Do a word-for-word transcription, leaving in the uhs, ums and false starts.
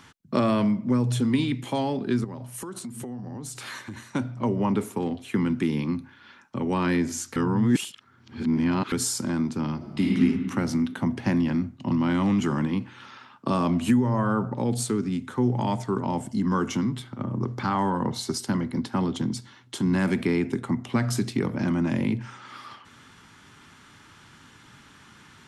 Um, well, to me, Paul is, well, first and foremost, a wonderful human being, a wise, and uh, deeply present companion on my own journey. Um, you are also the co-author of Emergent, uh, The Power of Systemic Intelligence to Navigate the Complexity of M and A.